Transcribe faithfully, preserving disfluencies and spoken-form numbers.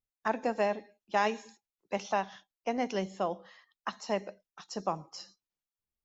ar gyfer iaith bellach genedlaethol ateb at y bont.